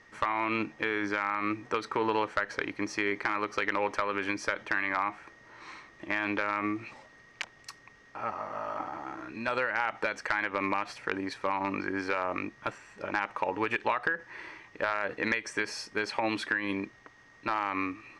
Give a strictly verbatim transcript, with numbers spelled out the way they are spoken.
phone is um, those cool little effects that you can see. It kind of looks like an old television set turning off. And um, uh, another app that's kind of a must for these phones is um, a th an app called Widget Locker. Uh, it makes this this home screen um,